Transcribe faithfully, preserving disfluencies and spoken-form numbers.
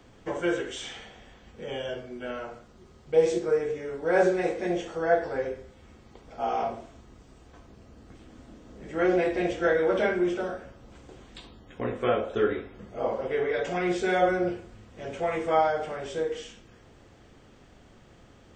physics. And uh, basically, if you resonate things correctly, uh, if you resonate things correctly, what time do we start? twenty-five thirty. Oh, okay, we got twenty-seven and twenty-five, twenty-six.